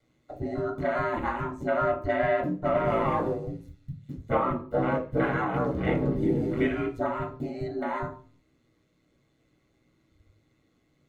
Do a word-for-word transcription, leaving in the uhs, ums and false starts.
Build a house of dead bones from the ground, and you talking loud.